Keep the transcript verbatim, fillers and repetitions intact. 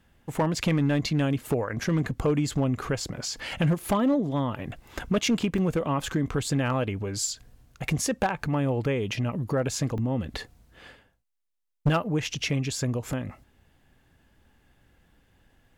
performance came in nineteen ninety-four in Truman Capote's One Christmas, and her final line, much in keeping with her off-screen personality, was, "I can sit back in my old age and not regret a single moment, not wish to change a single thing."